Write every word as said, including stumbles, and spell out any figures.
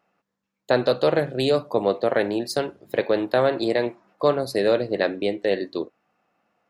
Tanto Torres Ríos como Torre Nilsson frecuentaban y eran conocedores del ambiente del tour.